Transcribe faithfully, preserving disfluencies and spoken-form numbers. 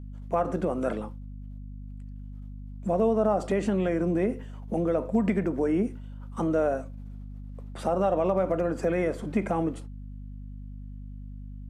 பார்த்துட்டு வந்துடலாம். வதோதரா ஸ்டேஷனில் இருந்து உங்களை கூட்டிக்கிட்டு போய் அந்த சர்தார் வல்லபாய் பட்டேல் சிலையை சுற்றி காமிச்சு